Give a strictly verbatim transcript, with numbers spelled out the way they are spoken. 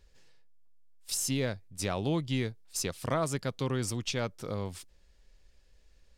все диалоги, все фразы, которые звучат в